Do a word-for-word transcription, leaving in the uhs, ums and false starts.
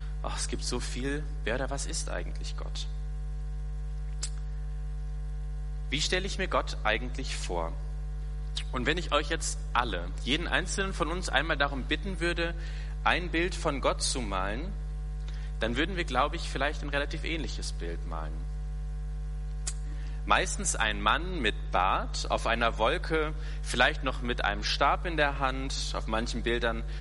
ach, es gibt so viel, wer oder was ist eigentlich Gott? Wie stelle ich mir Gott eigentlich vor? Und wenn ich euch jetzt alle, jeden einzelnen von uns einmal darum bitten würde, ein Bild von Gott zu malen, dann würden wir, glaube ich, vielleicht ein relativ ähnliches Bild malen. Meistens ein Mann mit Bart, auf einer Wolke, vielleicht noch mit einem Stab in der Hand, auf manchen Bildern